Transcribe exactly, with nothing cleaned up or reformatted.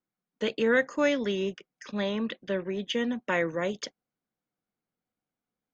The Iroquois League claimed the region by right.